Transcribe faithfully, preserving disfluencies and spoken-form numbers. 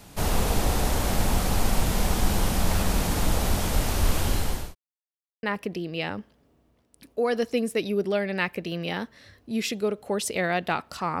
In academia, or the things that you would learn in academia, you should go to coursera dot com.